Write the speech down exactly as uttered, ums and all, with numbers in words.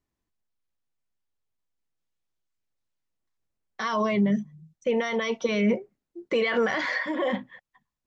Ah, bueno, si no, no hay que tirarla.